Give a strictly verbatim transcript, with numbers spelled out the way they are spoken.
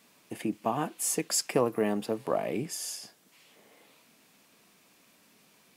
if he bought six kilograms of rice,